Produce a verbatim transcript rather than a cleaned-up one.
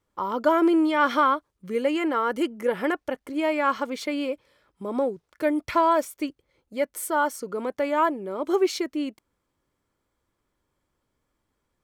आगामिन्याः विलयनाधिग्रहणप्रक्रियायाः विषये मम उत्कण्ठा अस्ति यत् सा सुगमतया न भविष्यति इति।